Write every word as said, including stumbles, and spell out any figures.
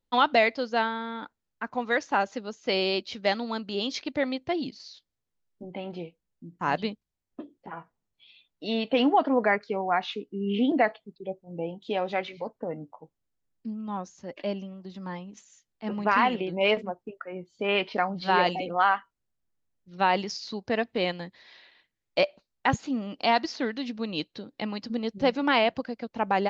abertos a, a conversar se você estiver num ambiente que permita isso, Entendi, entendi. sabe? Tá. E tem um outro lugar que eu acho linda a arquitetura também, que é o Jardim Botânico. Nossa, é lindo demais. É muito Vale lindo. mesmo, assim, conhecer, tirar um dia pra ir Vale, lá? vale super a pena. É, assim, é absurdo de bonito. É muito bonito. Teve uma época que eu trabalhava